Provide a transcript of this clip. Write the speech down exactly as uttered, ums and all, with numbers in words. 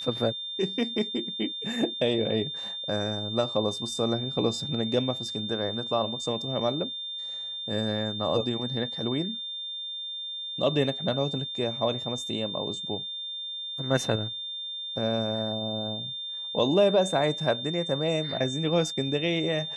فالفات. ايوه ايوه. آه لا خلاص، بص اقول لك إيه، خلاص احنا نتجمع في اسكندريه، نطلع على مرسى مطروح يا معلم. آه نقضي يومين هناك حلوين. نقضي هناك، احنا هنقعد هناك حوالي خمس ايام او اسبوع. مثلا. آه والله بقى ساعتها الدنيا تمام، عايزين نروح اسكندريه